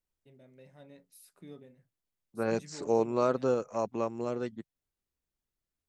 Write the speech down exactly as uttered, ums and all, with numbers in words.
Ben meyhane sıkıyor beni. Sıkıcı bir Evet, ortam oluyor onlar yani. da ablamlar da